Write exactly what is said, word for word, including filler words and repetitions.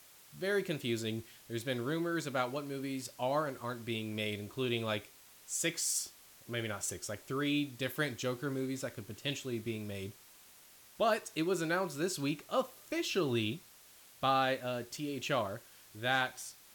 very confusing. There's been rumors about what movies are and aren't being made, including like six, maybe not six, like three different Joker movies that could potentially be being made. But it was announced this week officially by uh, T H R that